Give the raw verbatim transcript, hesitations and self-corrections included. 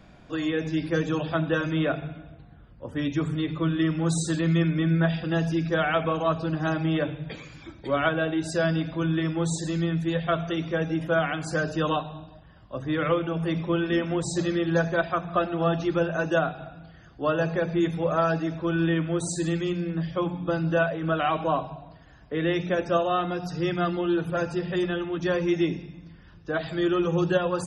قضيتك جرحا داميا، وفي جفن كل مسلم من محنتك عبرات هامية، وعلى لسان كل مسلم في حقك دفاعا ساترا، وفي عنق كل مسلم لك حقا واجب الأداء، ولك في فؤاد كل مسلم حبا دائم العطاء. إليك ترامت همم الفاتحين المجاهدين، تحمل الهدى